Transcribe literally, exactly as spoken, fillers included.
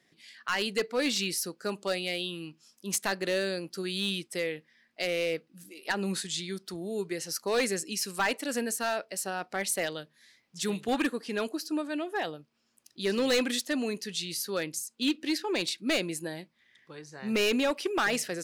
Aí, depois disso, campanha em Instagram, Twitter, é, anúncio de YouTube, essas coisas, isso vai trazendo essa, essa parcela de um público que não costuma ver novela. E eu não lembro de ter muito disso antes. E, principalmente, memes, né? Pois é. Meme é o que mais faz